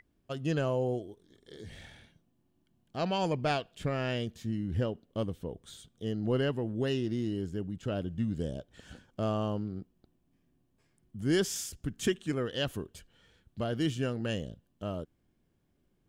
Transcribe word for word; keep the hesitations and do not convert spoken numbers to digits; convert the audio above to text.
uh, you know, I'm all about trying to help other folks in whatever way it is that we try to do that. Um, this particular effort by this young man, uh,